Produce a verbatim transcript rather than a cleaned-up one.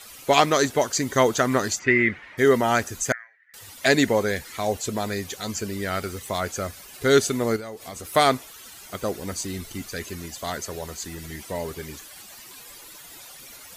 But I'm not his boxing coach, I'm not his team. Who am I to tell anybody how to manage Anthony Yarde as a fighter? Personally though, as a fan, I don't want to see him keep taking these fights. I want to see him move forward in his